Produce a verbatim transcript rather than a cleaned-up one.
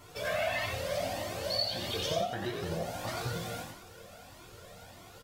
It's not predictable.